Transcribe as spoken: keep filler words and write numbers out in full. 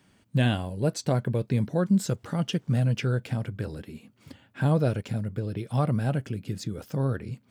Now, let's talk about the importance of project manager accountability, how that accountability automatically gives you authority,